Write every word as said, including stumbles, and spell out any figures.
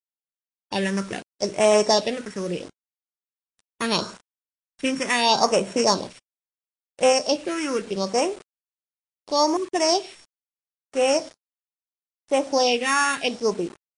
Hablando claro. Eh, eh, cada tema por seguridad. Ajá. Sí, sí, ah, ok, sigamos. Eh, esto y último, ¿ok? ¿Cómo crees que se juega el rugby?